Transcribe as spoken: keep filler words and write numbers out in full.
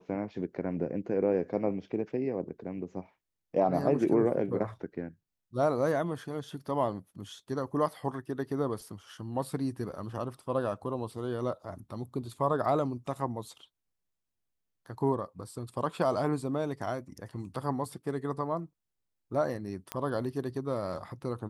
مقتنعش بالكلام ده. انت ايه رأيك؟ انا المشكلة فيا ولا الكلام ده صح؟ يعني لا يا عم عادي قول مشكلة رأيك فيك ولا براحتك يعني. لا لا لا يا عم مش كده الشيك طبعا مش كده، كل واحد حر كده كده، بس مش عشان مصري تبقى مش عارف تتفرج على كرة مصرية. لا انت ممكن تتفرج على منتخب مصر ككورة، بس ما تتفرجش على الاهلي والزمالك عادي، لكن منتخب مصر كده كده طبعا لا، يعني تتفرج عليه كده كده حتى لو كان